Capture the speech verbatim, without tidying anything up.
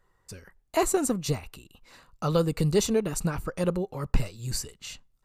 Essence of Jackie, a leather conditioner that's not for edible or pet usage.